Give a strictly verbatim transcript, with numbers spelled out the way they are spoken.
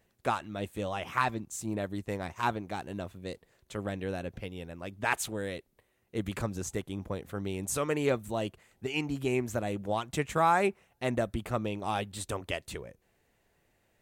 gotten my fill. I haven't seen everything. I haven't gotten enough of it to render that opinion. And like, that's where it, it becomes a sticking point for me. And so many of like the indie games that I want to try end up becoming, oh, I just don't get to it.